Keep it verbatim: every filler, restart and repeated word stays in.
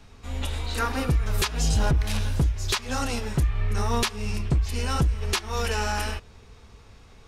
Got me for the first time. She don't even know me. She don't even know that.